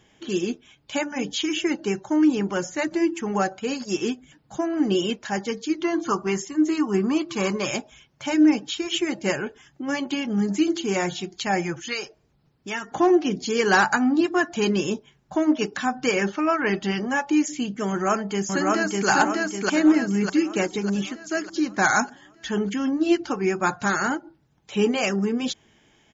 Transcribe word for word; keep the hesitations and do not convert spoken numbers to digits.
기 태물 치슈 대 공인버 세든 중과 대이 공리 타자 지든 속의 신지 의미 되네 태물 치슈 될 문디 문진체야 식차유프리 야 공기 제라 앙니버 되니 공기 갑대 플로리드 나티 시종 런데 런데슬라 태물 위드 개정이 슈석지다 청주니 토비바타 대내 의미